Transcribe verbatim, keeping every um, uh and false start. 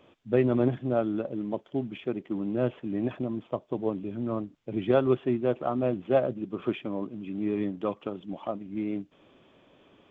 بينما نحن المطلوب بالشركة والناس اللي نحن بنستقطبهم اللي هن رجال وسيدات الأعمال زائد البروفيشنال انجينيرين، دكتورز، محاميين،